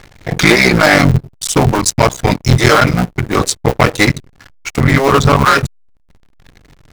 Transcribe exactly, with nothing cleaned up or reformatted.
Оклеенная, собран смартфон идеально, придется попотеть, чтобы его разобрать.